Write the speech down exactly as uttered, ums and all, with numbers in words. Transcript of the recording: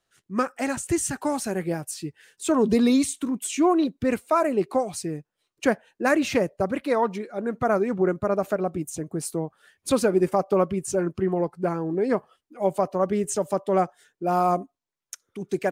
Ma è la stessa cosa, ragazzi. Sono delle istruzioni per fare le cose. Cioè, la ricetta, perché oggi hanno imparato, io pure ho imparato a fare la pizza in questo, non so se avete fatto la pizza nel primo lockdown, io ho fatto la pizza, ho fatto la, la tutti i